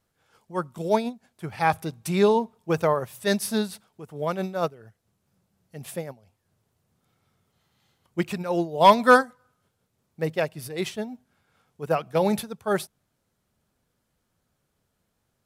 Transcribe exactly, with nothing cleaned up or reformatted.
We're going to have to deal with our offenses with one another in family. We can no longer make accusation without going to the person